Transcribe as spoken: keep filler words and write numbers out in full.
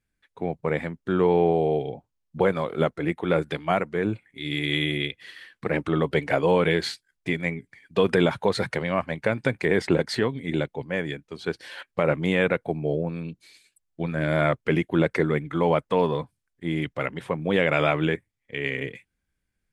como por ejemplo, bueno, las películas de Marvel y, por ejemplo, Los Vengadores, tienen dos de las cosas que a mí más me encantan, que es la acción y la comedia. Entonces, para mí era como un, una película que lo engloba todo y para mí fue muy agradable. eh,